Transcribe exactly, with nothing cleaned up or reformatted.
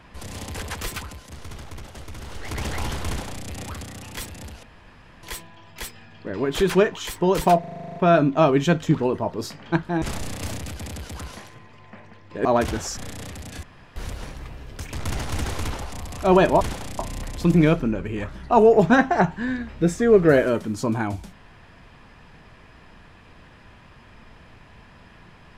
Wait, which is which? Bullet pop. Um, oh, we just had two bullet poppers. Yeah, I like this. Oh wait, what? Something opened over here. Oh, what? The sewer grate opened somehow.